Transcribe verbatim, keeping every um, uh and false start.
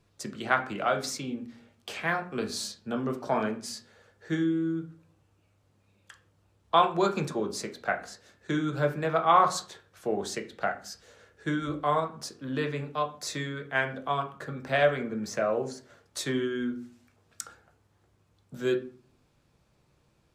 to be happy. I've seen countless number of clients who aren't working towards six packs, who have never asked for six packs, who aren't living up to and aren't comparing themselves to the